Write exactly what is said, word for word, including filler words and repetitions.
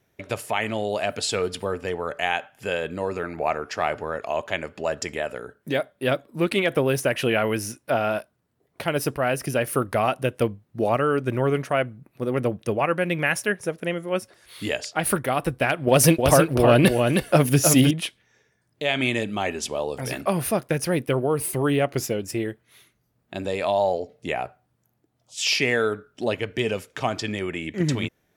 the final episodes where they were at the Northern Water Tribe, where it all kind of bled together. Yep, yep. Looking at the list, actually, I was uh, kind of surprised because I forgot that the water, the Northern Tribe, the, the, the waterbending master, is that what the name of it was? Yes. I forgot that that wasn't, wasn't part, part one, one of the siege. The, yeah, I mean, it might as well have been. Like, oh, fuck, that's right. There were three episodes here. And they all, yeah, shared like a bit of continuity between